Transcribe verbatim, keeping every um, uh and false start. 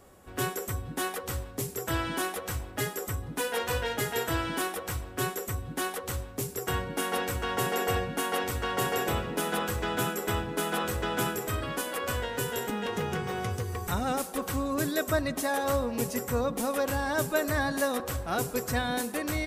आप फूल बन जाओ, मुझको भंवरा बना लो, आप चांदनी